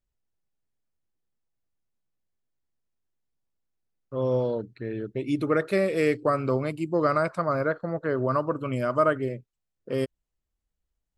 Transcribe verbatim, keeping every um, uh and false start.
Ok, ok. ¿Y tú crees que eh, cuando un equipo gana de esta manera es como que buena oportunidad para que